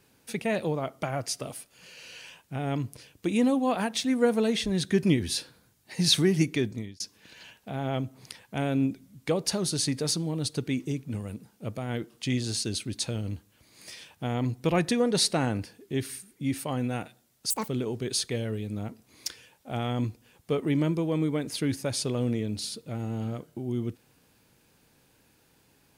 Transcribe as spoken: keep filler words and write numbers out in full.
Forget all that bad stuff. Um, but you know what? Actually, Revelation is good news. It's really good news. Um, and God tells us he doesn't want us to be ignorant about Jesus' return. Um, but I do understand if you find that stuff a little bit scary in that. Um, but remember when we went through Thessalonians, uh, we were